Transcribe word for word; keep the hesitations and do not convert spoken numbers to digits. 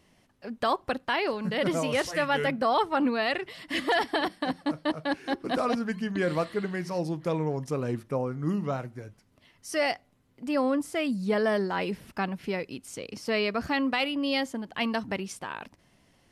Dalk partyhonde, dis die eerste wat ek daarvan hoor. Vertel ons 'n bietjie meer, wat kan die mense als optel in hond se lyftaal en hoe werk dit? So, die hond se hele lyf kan vir jou iets sê. So, jy begin by die neus en dit eindig by die stert.